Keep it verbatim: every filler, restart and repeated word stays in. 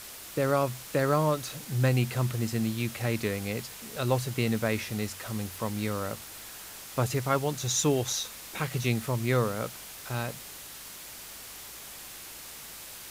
There are there aren't many companies in the U K doing it. A lot of the innovation is coming from Europe. But if I want to source packaging from Europe, uh,